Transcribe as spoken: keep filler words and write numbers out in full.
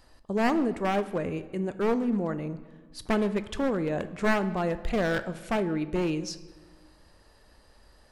Along the driveway in the early morning spun a victoria drawn by a pair of fiery bays.